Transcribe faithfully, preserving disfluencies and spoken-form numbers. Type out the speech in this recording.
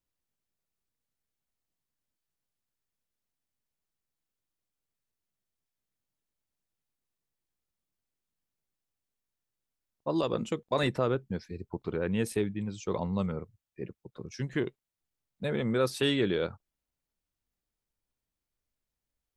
Vallahi ben çok bana hitap etmiyor Harry Potter ya. Niye sevdiğinizi çok anlamıyorum Harry Potter'ı. Çünkü ne bileyim biraz şey geliyor.